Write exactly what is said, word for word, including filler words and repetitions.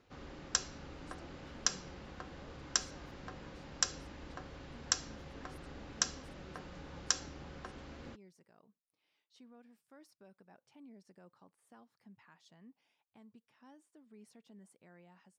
Years ago. She wrote her first book about ten years ago called Self-Compassion, and because the research in this area has